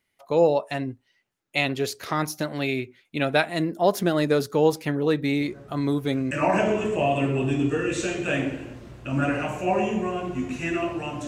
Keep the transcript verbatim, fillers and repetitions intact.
goal and and just constantly, you know, that, and ultimately those goals can really be a moving. And our Heavenly Father will do the very same thing. No matter how far you run, you cannot run